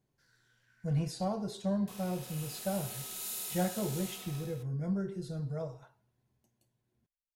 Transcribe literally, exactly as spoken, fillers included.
When he saw the storm clouds in the sky, Jacko wished he would have remembered his umbrella.